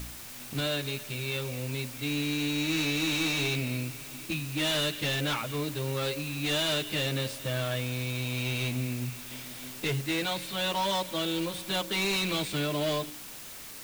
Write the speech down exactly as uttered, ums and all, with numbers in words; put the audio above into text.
مالك يوم الدين إياك نعبد وإياك نستعين اهدنا الصراط المستقيم صراط